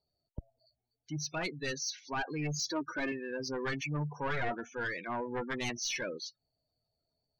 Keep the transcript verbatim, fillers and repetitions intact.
Despite this, Flatley is still credited as original choreographer in all Riverdance shows.